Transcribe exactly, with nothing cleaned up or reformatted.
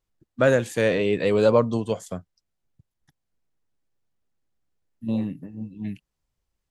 بدل فائد، ايوه ده برضو تحفه. مم، مم، مم.